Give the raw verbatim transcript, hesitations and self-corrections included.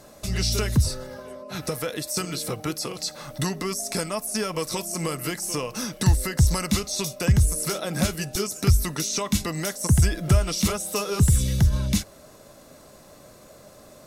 gesteckt. Da wär ich ziemlich verbittert. Du bist kein Nazi, aber trotzdem ein Wichser. Du fickst meine Bitch und denkst, es wär ein Heavy Diss, bis du geschockt bemerkst, dass sie deine Schwester ist.